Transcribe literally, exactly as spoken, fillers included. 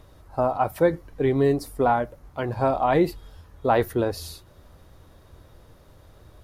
Her affect remains flat and her eyes lifeless.